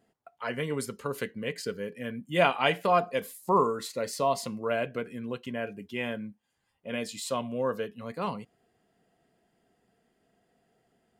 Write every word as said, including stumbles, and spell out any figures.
I think it was the perfect mix of it. And yeah, I thought at first I saw some red, but in looking at it again, and as you saw more of it, you're like, oh,